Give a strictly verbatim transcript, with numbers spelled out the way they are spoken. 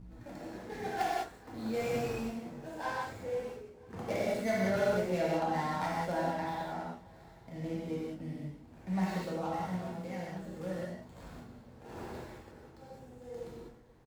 Yay. It's really be a lot now, and so uh, and they did, mm, it must have a lot, and yeah, that's good.